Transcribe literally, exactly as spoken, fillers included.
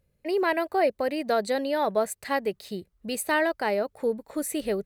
ପ୍ରାଣୀମାନଙ୍କ ଏପରି ଦଯନୀୟ ଅବସ୍ଥା ଦେଖି ବିଶାଳକାୟ ଖୁବ୍ ଖୁସି ହେଉ